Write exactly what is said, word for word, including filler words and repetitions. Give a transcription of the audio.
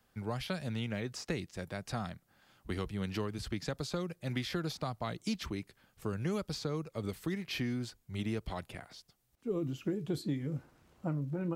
in Russia and the United States at that time. We hope you enjoyed this week's episode, and be sure to stop by each week for a new episode of the Free to Choose Media Podcast. George, it's great to see you. I'm very much